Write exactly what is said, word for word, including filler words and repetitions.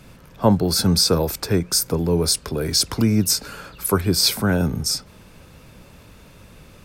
humbles himself, takes the lowest place, pleads for his friends.